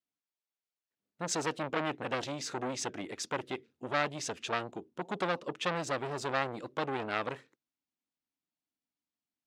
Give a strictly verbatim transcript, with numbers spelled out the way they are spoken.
Ta se zatím plnit nedaří, shodují se prý experti, uvádí se v článku. Pokutovat občany za vyhazování odpadu je návrh,